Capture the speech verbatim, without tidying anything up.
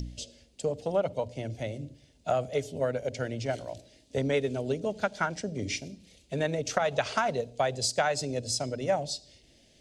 to a political campaign of a Florida attorney general. They made an illegal contribution, and then they tried to hide it by disguising it as somebody else.